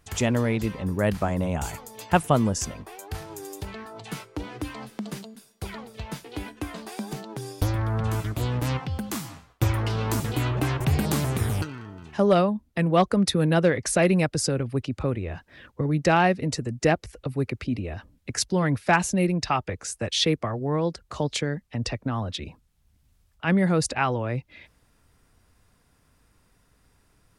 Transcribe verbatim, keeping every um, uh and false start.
generated and read by an A I. Have fun listening. Hello, and welcome to another exciting episode of Wikipedia, where we dive into the depth of Wikipedia, exploring fascinating topics that shape our world, culture, and technology. I'm your host, Alloy.